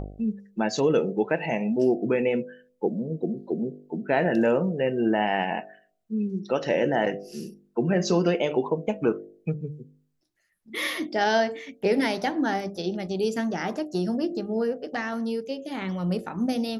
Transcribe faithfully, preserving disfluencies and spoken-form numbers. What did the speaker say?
mà số lượng của khách hàng mua của bên em cũng cũng cũng cũng khá là lớn, nên là có thể là cũng hên xui thôi, em cũng không chắc được. Trời ơi, kiểu này chắc mà chị mà chị đi săn giải chắc chị không biết chị mua biết bao nhiêu cái cái hàng mà mỹ phẩm bên em.